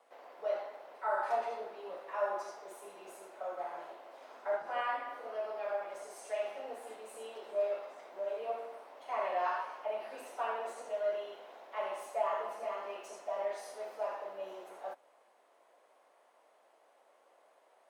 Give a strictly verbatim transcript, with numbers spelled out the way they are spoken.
what our country would be without the C B C programming. Our plan for the Liberal government is to strengthen the C B C Radio, Radio Canada and increase funding stability and expand its mandate to better reflect the needs of